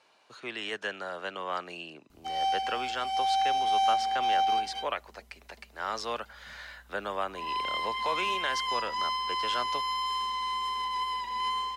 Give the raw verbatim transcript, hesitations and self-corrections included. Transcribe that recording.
V chvíli jeden venovaný Petrovi Žantovskému s otázkami a druhý skôr ako taký, taký názor venovaný Vlkovi. Najskôr na Peťa Žantov.